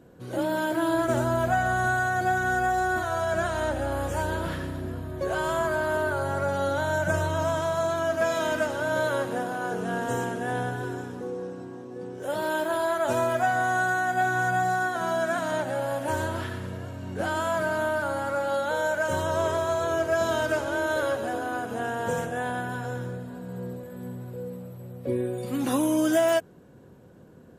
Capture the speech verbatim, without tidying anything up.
भूले